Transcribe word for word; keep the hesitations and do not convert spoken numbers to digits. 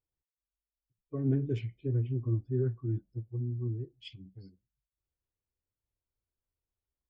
Actualmente sus tierras son conocidas con el topónimo de San Pedro.